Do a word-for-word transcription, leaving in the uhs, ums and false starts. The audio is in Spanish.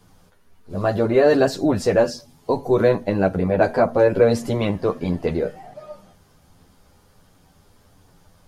La mayoría de las úlceras ocurren en la primera capa del revestimiento interior.